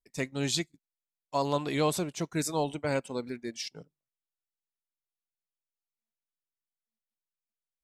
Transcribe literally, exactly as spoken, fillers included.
teknolojik anlamda iyi olsa birçok krizin olduğu bir hayat olabilir diye düşünüyorum.